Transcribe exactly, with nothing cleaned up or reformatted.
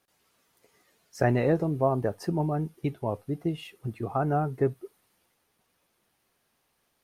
Seine Eltern waren der Zimmermann Eduard Wittig und Johanna geb.